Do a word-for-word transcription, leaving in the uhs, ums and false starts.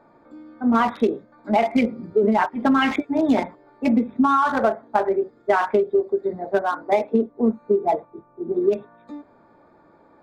तमाशे, ऐसी दुनिया की तमाशे नहीं है, ये बिस्मार अवस्था जाके जो कुछ नजर आता है कि उसकी गल की गई है।